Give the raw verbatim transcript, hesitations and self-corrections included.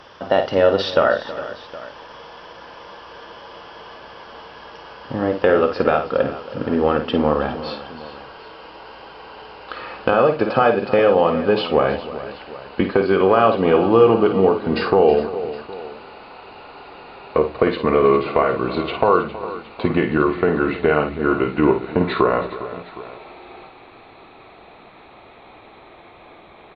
that tail to start. Right there looks about good. Maybe one or two more reps. Now I like to tie the tail on this way because it allows me a little bit more control of placement of those fibers. It's hard to get your fingers down here to do a pinch wrap.